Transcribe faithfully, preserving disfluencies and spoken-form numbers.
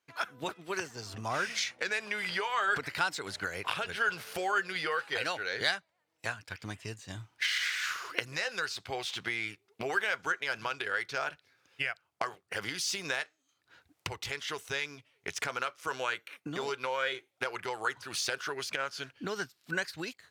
What what is this, March? And then New York. But the concert was great. one hundred four in New York yesterday. I know, yeah. Yeah, I talked to my kids, yeah. And then there's supposed to be, well, we're going to have Brittany on Monday, right, Todd? Yeah. Are, have you seen that potential thing? It's coming up from, like, no. Illinois that would go right through central Wisconsin? No, that's next week.